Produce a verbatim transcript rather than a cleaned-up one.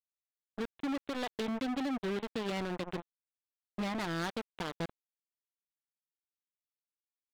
ബുദ്ധിമുട്ടുള്ള എന്തെങ്കിലും ജോലി ചെയ്യാനുണ്ടെങ്കിൽ ഞാൻ ആകെ തകർന്നു.